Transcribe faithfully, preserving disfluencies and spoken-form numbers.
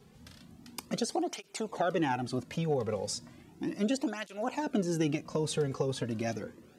I just want to take two carbon atoms with p orbitals, and, and just imagine what happens as they get closer and closer together.